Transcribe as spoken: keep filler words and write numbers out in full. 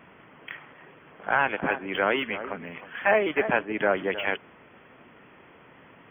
بله پذیرایی میکنه، خیلی پذیرایی کرد.